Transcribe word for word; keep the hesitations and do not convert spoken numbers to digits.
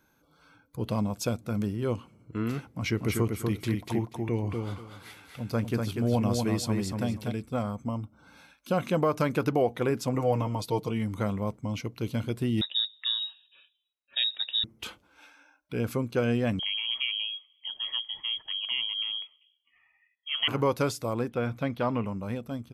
på ett annat sätt än vi gör. Mm. Man köper fyrtio klickkort och, och de tänker inte månadsvis som vi tänker lite där. Att man kanske kan bara tänka tillbaka lite som det var när man startade gym själv. Att man köpte kanske tio. Det funkar igen. Jag bör testa lite, tänka annorlunda helt enkelt.